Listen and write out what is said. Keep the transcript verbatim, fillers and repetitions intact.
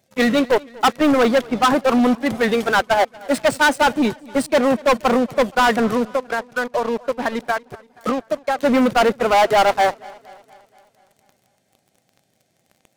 Building को अपनी नोयत की वाहिद और मुनफरिद बिल्डिंग बनाता है। इसके साथ साथ ही इसके रूफटॉप पर रूफटॉप गार्डन, रूफटॉप रेस्टोरेंट और रूफटॉप हेलीपैड, रूफटॉप कैफे भी मुतारिफ करवाया जा रहा है।